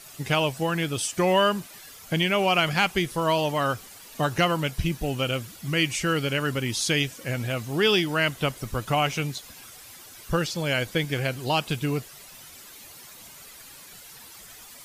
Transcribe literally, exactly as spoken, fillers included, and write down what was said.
in California, the storm. And you know what? I'm happy for all of our, our government people that have made sure that everybody's safe and have really ramped up the precautions. Personally, I think it had a lot to do with